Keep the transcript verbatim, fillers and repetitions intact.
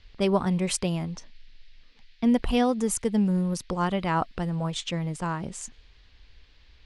they will understand. And the pale disk of the moon was blotted out by the moisture in his eyes.